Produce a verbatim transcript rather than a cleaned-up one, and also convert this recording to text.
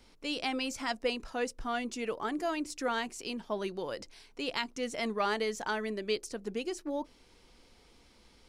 The Emmys have been postponed due to ongoing strikes in Hollywood. The actors and writers are in the midst of the biggest walk